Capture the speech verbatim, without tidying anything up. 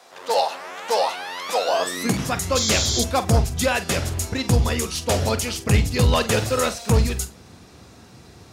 Кто? Кто? Кто? Сын кто нет, у кого диабет. Придумают, что хочешь, предела нет. Раскроют